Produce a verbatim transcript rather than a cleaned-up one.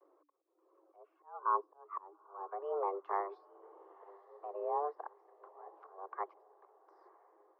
This show also has celebrity mentors, videos of support for the participants.